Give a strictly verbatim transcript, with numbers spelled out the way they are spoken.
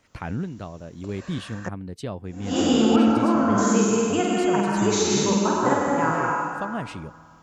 谈论到的一位弟兄他们的教会面对实际情况，实际情况方案是有，